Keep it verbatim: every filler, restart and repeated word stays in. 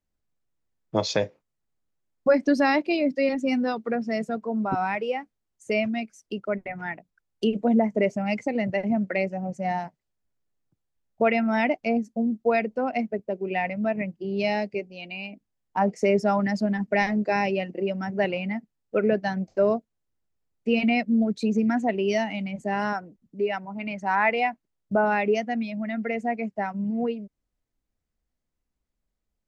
No sé. Pues tú sabes que yo estoy haciendo proceso con Bavaria, Cemex y Coremar. Y pues las tres son excelentes empresas. O sea, Coremar es un puerto espectacular en Barranquilla que tiene acceso a una zona franca y al río Magdalena. Por lo tanto, tiene muchísima salida en esa, digamos, en esa área. Bavaria también es una empresa que está muy